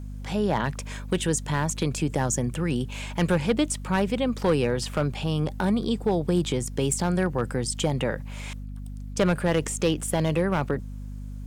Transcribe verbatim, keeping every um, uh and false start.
Pay Act, which was passed in two thousand three and prohibits private employers from paying unequal wages based on their workers' gender. Democratic State Senator Robert